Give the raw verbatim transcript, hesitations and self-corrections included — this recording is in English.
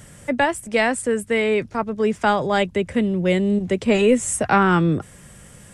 My best guess is they probably felt like they couldn't win the case. Um,